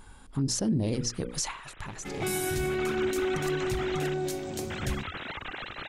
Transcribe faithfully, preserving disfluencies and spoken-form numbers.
On Sundays, it was half past eight.